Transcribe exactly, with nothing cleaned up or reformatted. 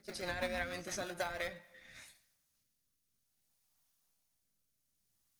cucinare veramente salutare.